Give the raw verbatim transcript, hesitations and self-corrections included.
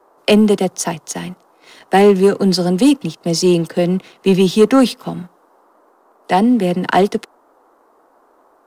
Ende der Zeit sein, weil wir unseren Weg nicht mehr sehen können, wie wir hier durchkommen. Dann werden alte